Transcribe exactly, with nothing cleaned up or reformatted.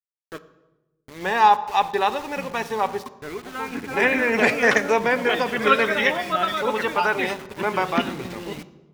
मैं आप आप दिला दो मेरे को पैसे वापस। नहीं नहीं नहीं तो मैं मेरे को अभी मिलने दीजिए, मुझे पता नहीं है, मैं बाद में मिलता हूँ।